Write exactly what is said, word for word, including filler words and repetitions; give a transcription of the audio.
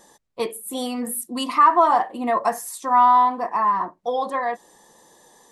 It seems we have a, you know, a strong, uh, older